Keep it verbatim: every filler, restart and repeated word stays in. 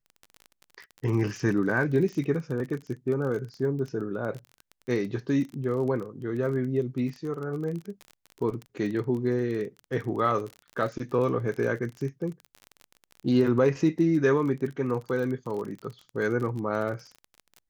En el celular, yo ni siquiera sabía que existía una versión de celular. Eh, yo estoy, yo, bueno, yo ya viví el vicio realmente porque yo jugué, he jugado casi todos los G T A que existen y el Vice City debo admitir que no fue de mis favoritos, fue de los más